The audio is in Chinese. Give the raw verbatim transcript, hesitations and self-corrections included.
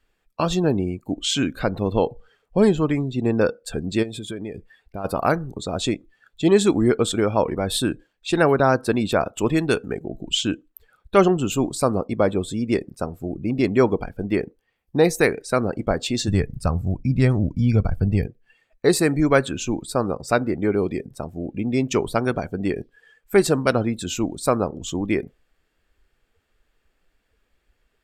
阿信带你股市看透透，欢迎收听今天的晨间碎碎念。大家早安，我是阿信。今天是五月二十六号，礼拜四。先来为大家整理一下昨天的美国股市。道琼指数上涨一百九十一点，涨幅 零点六 个百分点。Nasdaq 上涨一百七十点，涨幅 一点五一 个百分点。S and P 五百 指数上涨 三点六六 点，涨幅 零点九三 个百分点。费城半导体指数上涨五十五点，